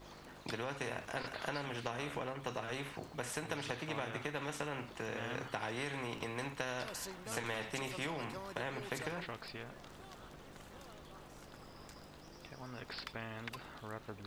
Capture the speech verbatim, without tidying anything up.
دلوقتي انا انا مش ضعيف ولا انت ضعيف، بس انت مش هتيجي بعد كده مثلا تعايرني ان انت سمعتني في يوم، فاهم الفكره؟ Okay, I want to expand rapidly.